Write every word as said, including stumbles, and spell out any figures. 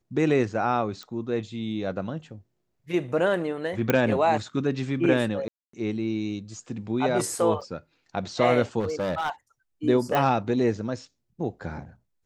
Beleza. Ah, o escudo é de Adamantium? Vibranium, né? Eu Vibranium. O acho. escudo é de Isso, Vibranium. é. Ele distribui a Absorve. força. Absorve a É, o força, é. impacto. Deu. Isso, é. Ah, beleza. Mas, pô, cara.